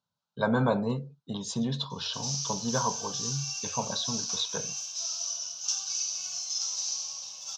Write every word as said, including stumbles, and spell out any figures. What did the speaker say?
La même année, il s'illustre au chant dans divers projets et formations de gospel.